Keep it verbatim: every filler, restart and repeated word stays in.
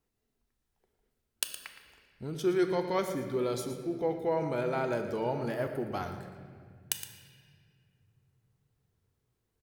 Ŋutsuvi kɔkɔ si do le suku kɔkɔ me la le dɔ wɔm le Ecobank.